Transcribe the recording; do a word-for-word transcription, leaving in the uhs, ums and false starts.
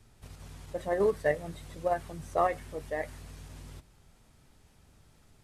But I also wanted to work on side projects.